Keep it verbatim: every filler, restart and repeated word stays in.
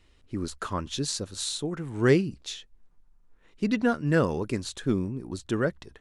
He was conscious of a sort of rage. He did not know against whom it was directed.